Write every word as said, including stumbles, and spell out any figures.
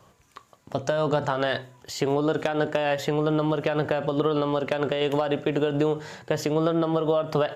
पता होगा थाने सिंगुलर क्या न क्या है, सिंगुलर नंबर क्या न क्या है, प्लुरल नंबर क्या न क्या है। एक बार रिपीट कर दूं कि सिंगुलर नंबर को अर्थ है